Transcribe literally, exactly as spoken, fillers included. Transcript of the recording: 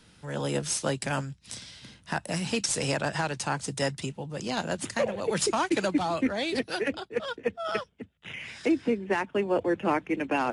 really, of like, um, how, I hate to say how to, how to talk to dead people, but yeah, that's kind of what we're talking about, right? It's exactly what we're talking about.